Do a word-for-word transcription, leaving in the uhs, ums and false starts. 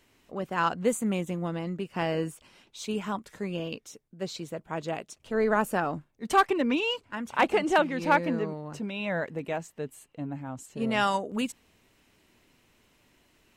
without this amazing woman because she helped create the She Said Project. Carrie Rosso. You're talking to me? I'm talking I couldn't tell if you're you. talking to, to me or the guest that's in the house today. You know, we...